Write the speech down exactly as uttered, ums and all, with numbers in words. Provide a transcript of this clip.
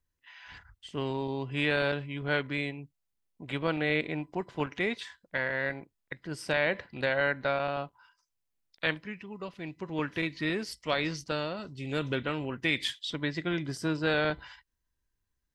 So here you have been given a input voltage, and it is said that the amplitude of input voltage is twice the general background voltage. So basically this is a